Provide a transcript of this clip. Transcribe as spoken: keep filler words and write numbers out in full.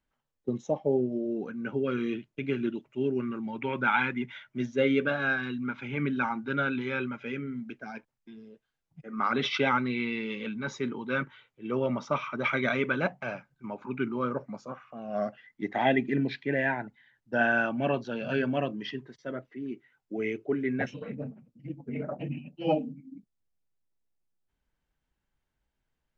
تنصحه ان هو يتجه لدكتور، وان الموضوع ده عادي، مش زي بقى المفاهيم اللي عندنا اللي هي المفاهيم بتاعت معلش يعني الناس القدام، اللي هو مصحة ده حاجة عيبة. لا، المفروض اللي هو يروح مصحة يتعالج. ايه المشكلة يعني؟ ده مرض زي اي مرض، مش انت السبب فيه. وكل الناس